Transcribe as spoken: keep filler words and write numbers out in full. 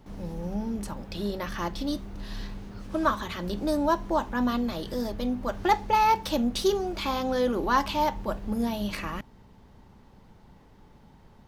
อืมสองที่นะคะทีนี้คุณหมอขอถามนิดนึงว่าปวดประมาณไหนเอ่ยเป็นปวดแปลบๆเข็มทิ่มแทงเลยหรือว่าแค่ปวดเมื่อยคะ